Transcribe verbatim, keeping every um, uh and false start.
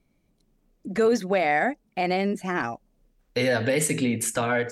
goes where and ends how? Yeah, basically it starts